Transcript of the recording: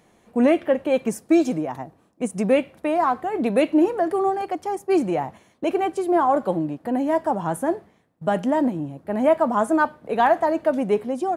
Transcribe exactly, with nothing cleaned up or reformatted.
कुलेट करके एक स्पीच दिया है इस डिबेट पे आकर, डिबेट नहीं बल्कि उन्होंने एक अच्छा स्पीच दिया है। लेकिन एक चीज़ मैं और कहूँगी, कन्हैया का भाषण बदला नहीं है। कन्हैया का भाषण आप ग्यारह तारीख का भी देख लीजिए और